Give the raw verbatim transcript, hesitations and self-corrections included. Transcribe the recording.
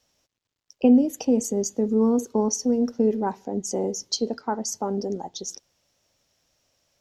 In these cases, the rules also include references to the corresponding legislation.